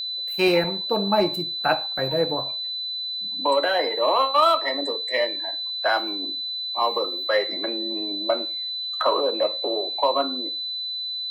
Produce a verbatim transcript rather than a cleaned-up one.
แทนต้นไม้ที่ตัดไปได้บ่บ่ได้ดอกให้มันทดแทนฮะตามเอาเบิ่งไปนี่มันมันเขาเอิ้นว่าปลูกพอมัน